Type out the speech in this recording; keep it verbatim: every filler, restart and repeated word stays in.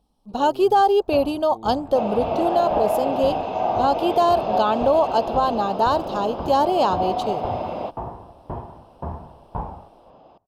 ભાગીદારી પેઢીનો અંત મૃત્યુના પ્રસંગે ભાગીદાર ગાંડો અથવા નાદાર થાય ત્યારે આવે છે.